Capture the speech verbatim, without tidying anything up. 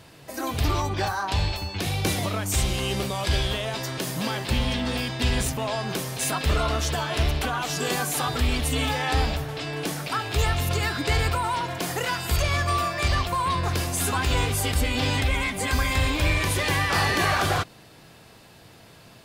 Друг друга. В России много лет мобильный перезвон сопровождает каждое событие. От Невских берегов раскинул мегафон своей сети невидимый.